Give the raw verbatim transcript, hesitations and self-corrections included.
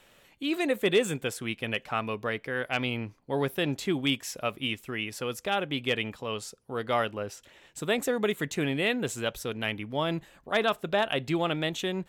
Even if it isn't this weekend at Combo Breaker, I mean, we're within two weeks of E three, so it's got to be getting close regardless. So thanks everybody for tuning in. This is episode ninety-one. Right off the bat, I do want to mention